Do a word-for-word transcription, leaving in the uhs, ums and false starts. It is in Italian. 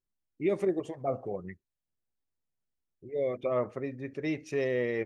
Io frigo sul balcone. Io ho friggitrice